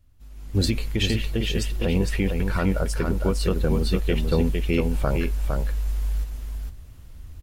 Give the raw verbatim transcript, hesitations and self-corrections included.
Musikgeschichtlich ist Plainfield bekannt als der Geburtsort der Musikrichtung P-Funk.